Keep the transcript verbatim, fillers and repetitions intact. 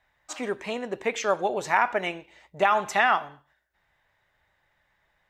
The prosecutor painted the picture of what was happening downtown.